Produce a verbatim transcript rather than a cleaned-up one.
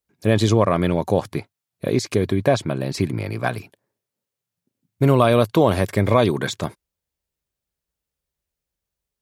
Se lensi suoraan minua kohti ja iskeytyi täsmälleen silmieni väliin. Minulla ei ole tuon hetken rajuudesta